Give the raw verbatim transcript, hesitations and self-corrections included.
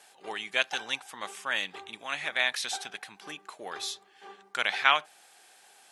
or you got the link from a friend and you want to have access to the complete course, go to how